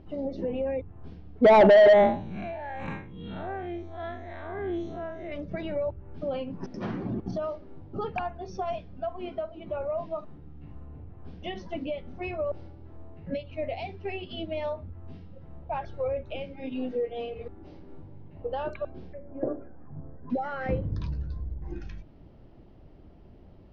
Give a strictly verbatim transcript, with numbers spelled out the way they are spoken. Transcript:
In this video, yeah, but uh, and for your Roblox links. So click on the site w w w dot roblox just to get free Roblox. Make sure to enter your email, password, and your username. Without further ado, bye.